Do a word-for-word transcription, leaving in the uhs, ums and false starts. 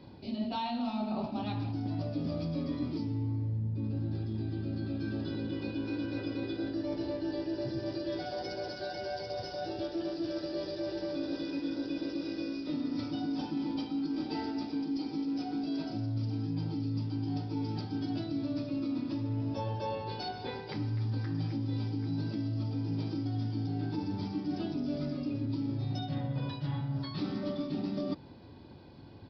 in a dialogue of maracas.